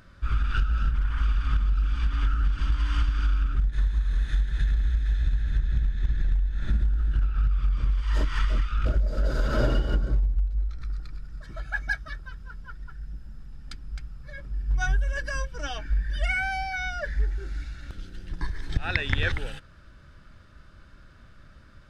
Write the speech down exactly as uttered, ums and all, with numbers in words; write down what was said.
Ale jebło.